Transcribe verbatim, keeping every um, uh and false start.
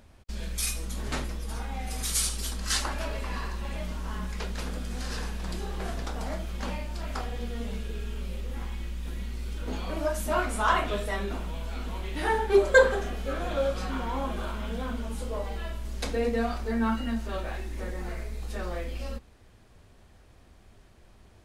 You look so exotic with them. They don't, they're not gonna feel that. They're gonna feel like